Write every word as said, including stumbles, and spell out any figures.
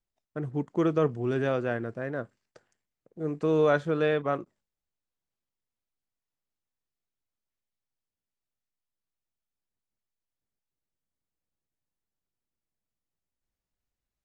মানে হুট করে তো আর ভুলে যাওয়া যায় না, তাই না? কিন্তু আসলে বান-